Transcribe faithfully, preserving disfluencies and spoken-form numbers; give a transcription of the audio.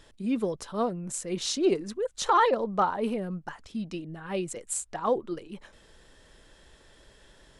Evil tongues say she is with child by him, but he denies it stoutly.